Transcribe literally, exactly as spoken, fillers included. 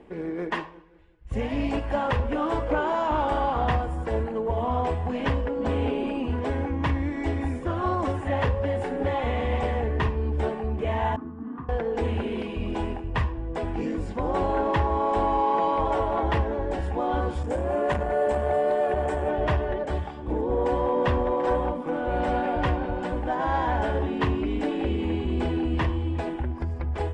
Take up your cross and walk with me. So said this man from Galilee. His voice was heard over valleys.